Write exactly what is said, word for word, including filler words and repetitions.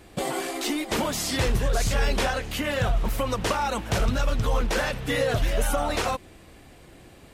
Keep pushing like I ain't gotta care. I'm from the bottom and I'm never going back there. It's only up.